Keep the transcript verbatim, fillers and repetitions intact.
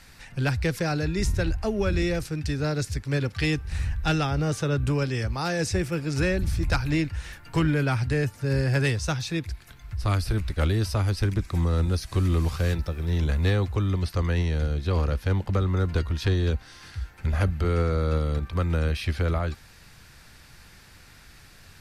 الحكافي على الليستة الأولية في انتظار استكمال بقية العناصر الدولية. معايا سيف غزال في تحليل كل الأحداث هذه. صح شريبتك؟ صح شريبتك عليه، صح شريبتكم الناس كل الوخاين تغنيين لهنا وكل مستمعي جوهرة فهم. قبل ما نبدأ كل شيء نحب نتمنى الشفاء العاجل